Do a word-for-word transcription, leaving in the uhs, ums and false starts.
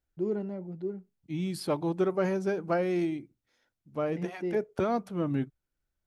Dura, né, a gordura? Isso, a gordura vai, rese- vai, vai derreter Derreter. tanto, meu amigo.